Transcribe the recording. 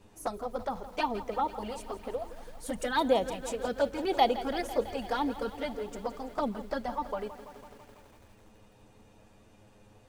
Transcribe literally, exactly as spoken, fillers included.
संघबद्ध हत्या होइतबा पुलिस पक्षरु सूचना दिया जायछि। गत तीन तारिख रे सोती गां निकटरे दुई युवकक मृतदेह पड़ी